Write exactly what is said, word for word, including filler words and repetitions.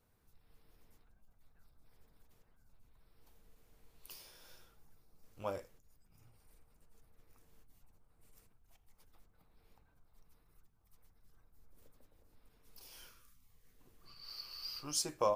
Ouais. Je sais pas.